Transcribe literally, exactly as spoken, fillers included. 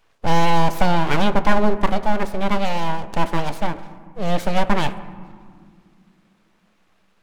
Eh, sí, a mí me contaba como un perrito de una señora que, que falleció. Y se dio a poner.